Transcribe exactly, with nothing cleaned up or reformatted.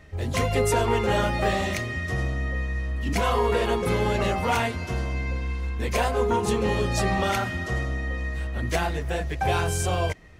And you can tell me nothing. You know that I'm doing it right. 내가 누군지 묻지 마. I'm Dali the Picasso.